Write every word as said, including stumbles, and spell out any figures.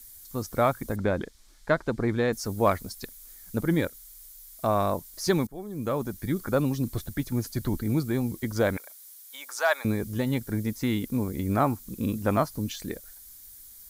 страх и так далее. Как это проявляется в важности? Например, все мы помним, да, вот этот период, когда нам нужно поступить в институт, и мы сдаем экзамены. И экзамены для некоторых детей, ну и нам, для нас в том числе,